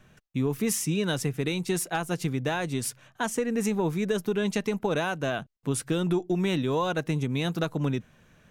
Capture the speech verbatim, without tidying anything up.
e oficinas referentes às atividades a serem desenvolvidas durante a temporada, buscando o melhor atendimento da comunidade.